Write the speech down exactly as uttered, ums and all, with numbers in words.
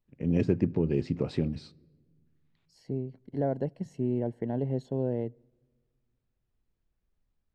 en ese tipo de situaciones. Sí, y la verdad es que sí, al final es eso de